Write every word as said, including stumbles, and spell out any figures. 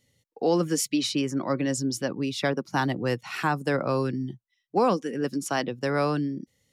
all of the species and organisms that we share the planet with have their own world that they live inside of, their own